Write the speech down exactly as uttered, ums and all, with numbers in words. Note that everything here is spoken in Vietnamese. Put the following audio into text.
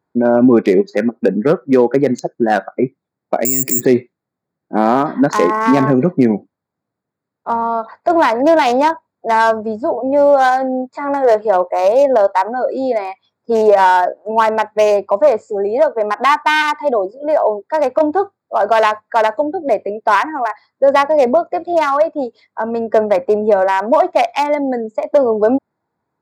mười triệu sẽ mặc định rớt vô cái danh sách là phải phải quy xê. Đó, nó sẽ à. nhanh hơn rất nhiều. Ờ, tức là như này nhá, là ví dụ như uh, Trang đang được hiểu cái L tám N I này thì uh, ngoài mặt về có thể xử lý được về mặt data, thay đổi dữ liệu, các cái công thức gọi gọi là gọi là công thức để tính toán hoặc là đưa ra các cái bước tiếp theo ấy, thì uh, mình cần phải tìm hiểu là mỗi cái element sẽ tương ứng với